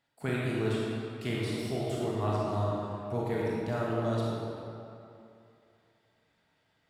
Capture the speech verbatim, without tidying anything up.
Great English gave us a whole tour in Mazatlan, broke everything down in us, but